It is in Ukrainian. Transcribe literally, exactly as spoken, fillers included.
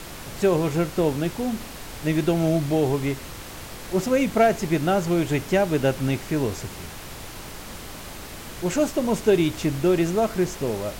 цього жертовнику, невідомому Богові, у своїй праці під назвою «Життя видатних філософів». У шостому сторіччі до Різдва Христова